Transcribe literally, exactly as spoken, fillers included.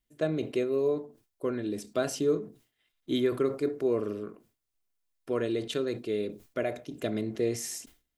Esta me quedo con el espacio y yo creo que por, por el hecho de que prácticamente es